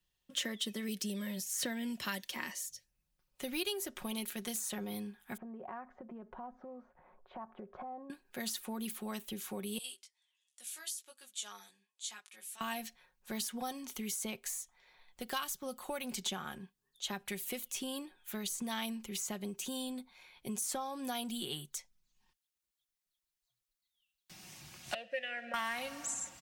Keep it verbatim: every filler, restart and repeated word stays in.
Church of the Redeemer's Sermon Podcast. The readings appointed for this sermon are from the Acts of the Apostles, chapter ten, verse forty-four through forty-eight, the first book of John, chapter five, verse one through six, the Gospel according to John, chapter fifteen, verse nine through seventeen, and Psalm ninety-eight. Open our minds